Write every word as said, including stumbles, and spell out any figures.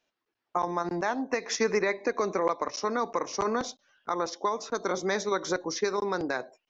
El mandant té acció directa contra la persona o persones a les quals s'ha transmès l'execució del mandat.